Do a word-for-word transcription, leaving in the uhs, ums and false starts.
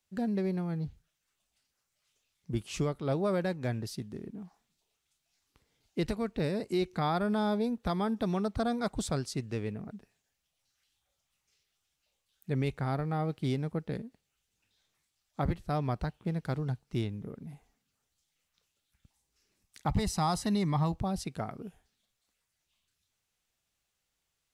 ගන්න වෙනවනේ. භික්ෂුවක් ලව්වා වැඩක් ගන්න සිද්ධ වෙනවා. එතකොට ඒ කාරණාවෙන් Tamanට මොනතරම් අකුසල් සිද්ධ වෙනවද? දැන් මේ කාරණාව කියනකොට අපිට තව මතක් වෙන කරුණක් තියෙන්න ඕනේ. අපේ ශාසනයේ මහ උපාසිකාව